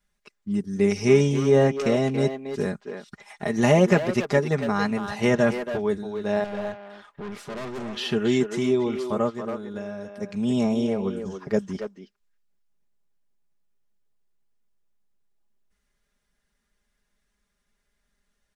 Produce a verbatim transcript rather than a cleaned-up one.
اللي هي كانت اللي هي كانت بتتكلم عن الحرف وال والفراغ الشريطي والفراغ التجميعي والحاجات دي.